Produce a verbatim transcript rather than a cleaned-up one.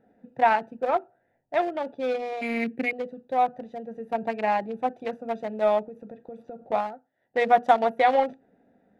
pratico, è uno che prende tutto a trecentosessanta gradi. Infatti io sto facendo questo percorso qua, dove facciamo sia molto